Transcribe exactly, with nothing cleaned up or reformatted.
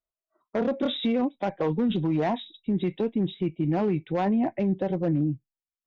La repressió fa que alguns boiars fins i tot incitin a Lituània a intervenir.